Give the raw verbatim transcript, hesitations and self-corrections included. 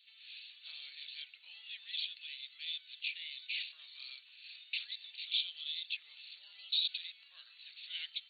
Uh, it had only recently made the change from a treatment facility to a formal state park. In fact,